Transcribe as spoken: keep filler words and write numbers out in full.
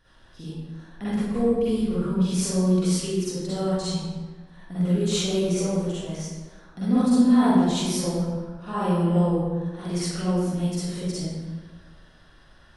And the poor people whom he saw in the streets were dirty, and the rich ladies overdressed, and not a man that she saw, high or low, had his clothes made to fit him.